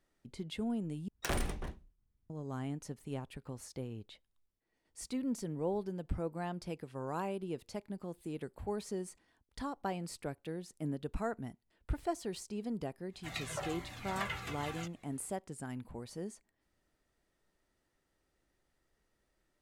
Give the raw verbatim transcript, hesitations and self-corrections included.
to join the Alliance of Theatrical Stage. Students enrolled in the program take a variety of technical theater courses taught by instructors in the department. Professor Stephen Decker teaches stagecraft, lighting, and set design courses.